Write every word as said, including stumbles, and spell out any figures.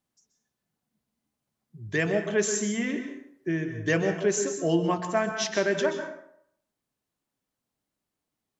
demokrasiyi e, demokrasi olmaktan çıkaracak